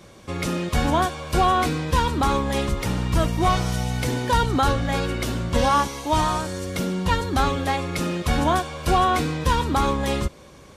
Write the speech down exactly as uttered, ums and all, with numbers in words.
Guacamole, guacamole, guac guacamole, guac guacamole.